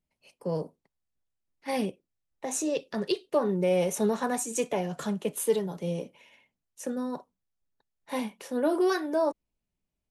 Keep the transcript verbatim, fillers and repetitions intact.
結構はい。私、あの、いっぽんでその話自体は完結するので、そのはい、そのローグワンの